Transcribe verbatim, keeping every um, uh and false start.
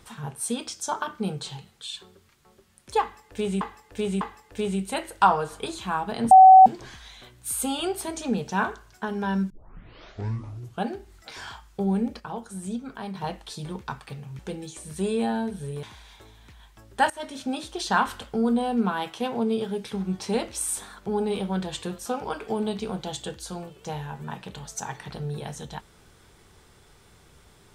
Fazit zur Abnehm-Challenge. Ja, wie sieht wie sieht, wie sieht's jetzt aus? Ich habe in zehn Zentimeter an meinem Ohren und auch siebeneinhalb Kilo abgenommen. Bin ich sehr, sehr... Das hätte ich nicht geschafft ohne Maike, ohne ihre klugen Tipps, ohne ihre Unterstützung und ohne die Unterstützung der Maike Droste Akademie, also der